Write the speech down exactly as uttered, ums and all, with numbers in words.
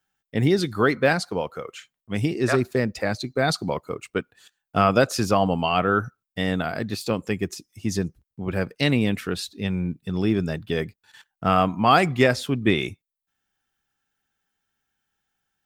And he is a great basketball coach. I mean, he is yep. a fantastic basketball coach, but uh, that's his alma mater. And I just don't think it's he's in would have any interest in in leaving that gig. Um, my guess would be